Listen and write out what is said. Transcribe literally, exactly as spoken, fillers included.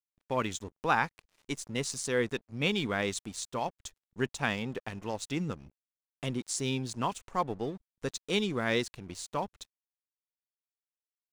bodies look black, it's necessary that many rays be stopped, retained, and lost in them, and it seems not probable that any rays can be stopped